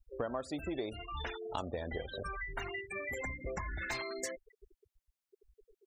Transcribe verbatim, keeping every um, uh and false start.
For M R C T V, I'm Dan Joseph.